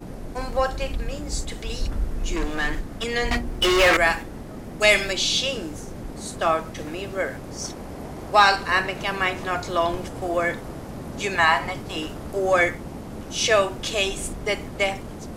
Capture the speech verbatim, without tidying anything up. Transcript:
on what it means to be human in an era where machines start to mirror us. While Amica might not long for humanity or showcase the depth